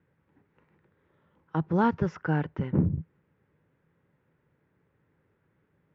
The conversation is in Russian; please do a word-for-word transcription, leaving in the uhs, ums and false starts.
Оплата с карты.